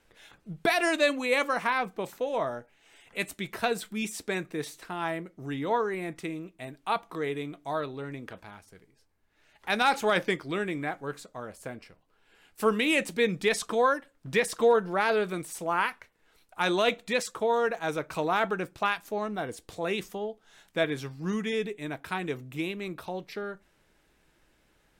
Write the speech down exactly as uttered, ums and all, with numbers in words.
better than we ever have before. It's because we spent this time reorienting and upgrading our learning capacities. And that's where I think learning networks are essential. For me, it's been Discord, Discord rather than Slack. I like Discord as a collaborative platform that is playful, that is rooted in a kind of gaming culture.